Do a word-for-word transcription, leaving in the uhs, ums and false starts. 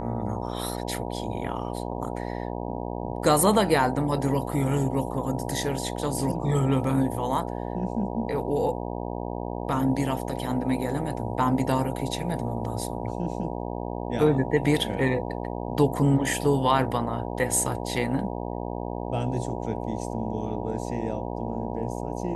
Ah, çok iyi ya falan. Gaza da geldim. Hadi rock yiyelim, rock, hadi dışarı çıkacağız, rock yiyelim falan. E, o ben bir hafta kendime gelemedim. Ben bir daha rakı içemedim ondan sonra. Ya Öyle de bir evet. e, dokunmuşluğu var bana Behzatçı'nın. Ben de çok rakı içtim bu arada, şey yaptım hani Behzat